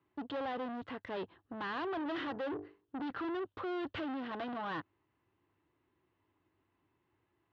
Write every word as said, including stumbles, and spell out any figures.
गेलारिनि थाखाय मा मोननो हादों बेखौ नों फोथायनो हानाय नङा।